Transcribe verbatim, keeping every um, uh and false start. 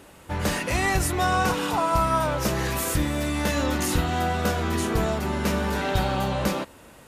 Is my heart